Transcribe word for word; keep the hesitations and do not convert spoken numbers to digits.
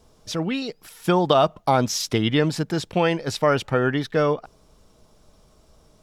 So are we filled up on stadiums at this point as far as priorities go?